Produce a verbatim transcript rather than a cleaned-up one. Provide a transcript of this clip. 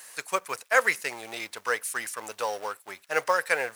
equipped with everything you need to break free from the dull work week and embark on an